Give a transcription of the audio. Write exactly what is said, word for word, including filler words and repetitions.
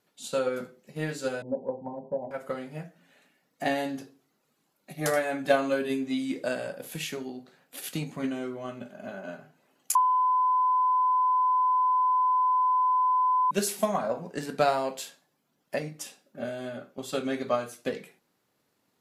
So here's a network monitor I have going here, and here I am downloading the uh, official fifteen point oh one. Uh, this file is about eight uh, or so megabytes big.